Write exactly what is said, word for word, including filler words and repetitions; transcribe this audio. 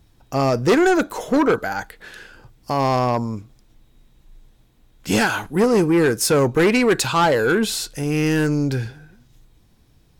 Uh, they don't have a quarterback. Um, yeah, really weird. So Brady retires, and